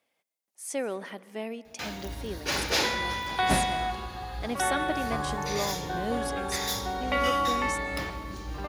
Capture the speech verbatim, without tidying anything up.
Cyril had very tender feelings about the love he smelled, and if somebody mentioned long noses, he would look very sad.